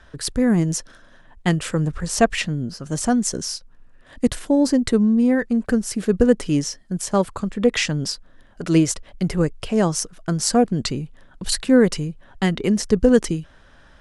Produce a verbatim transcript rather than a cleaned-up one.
experience and from the perceptions of the senses. It falls into mere inconceivabilities and self-contradictions, at least into a chaos of uncertainty, obscurity, and instability.